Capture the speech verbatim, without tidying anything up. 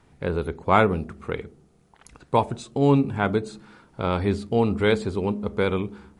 as a requirement to pray. The Prophet's own habits, uh, his own dress, his own apparel